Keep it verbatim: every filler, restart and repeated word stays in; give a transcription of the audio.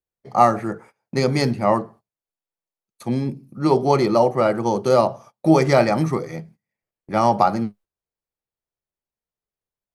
二是那个面条儿从热锅里捞出来之后都要过一下凉水，然后把那